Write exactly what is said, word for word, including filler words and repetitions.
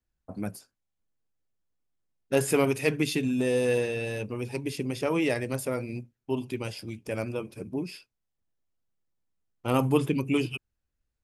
عامة. بس ما بتحبش ال ما بتحبش المشاوي، يعني مثلا بولتي مشوي الكلام ده ما بتحبوش؟ انا البولتي ماكلوش.